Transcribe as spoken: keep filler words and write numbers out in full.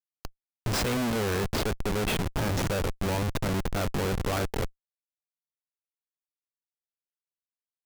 The same year, its circulation passed that of long-time tabloid rival